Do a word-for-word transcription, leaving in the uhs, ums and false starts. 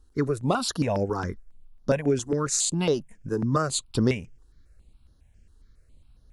It was musky, all right, but it was more snake than musk to me.